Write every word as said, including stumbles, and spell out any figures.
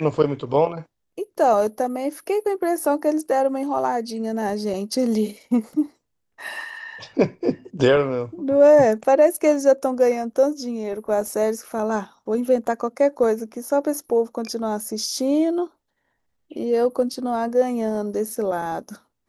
Não foi muito bom, né? Então, eu também fiquei com a impressão que eles deram uma enroladinha na gente ali. Deram mesmo. Não é? Parece que eles já estão ganhando tanto dinheiro com as séries que falar, ah, vou inventar qualquer coisa aqui só para esse povo continuar assistindo e eu continuar ganhando desse lado.